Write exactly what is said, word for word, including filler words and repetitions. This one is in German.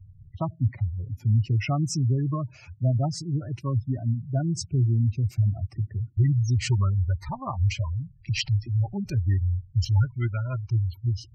Plattencover. Für Michael Schanze selber war das so etwas wie ein ganz persönlicher Fanartikel. Wenn Sie sich schon mal unser Cover anschauen, ich steht immer unter dem Schlagwörter, den ich mich